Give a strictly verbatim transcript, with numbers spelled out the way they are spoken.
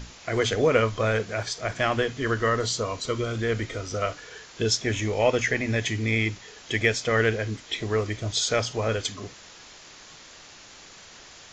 I wish I would have, but I, I found it regardless, so I'm so glad I did, because uh, this gives you all the training that you need to get started and to really become successful at it. It's a